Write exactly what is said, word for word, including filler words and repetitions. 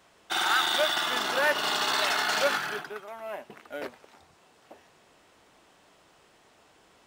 Luftfiltret. Luftfiltret, tror jeg.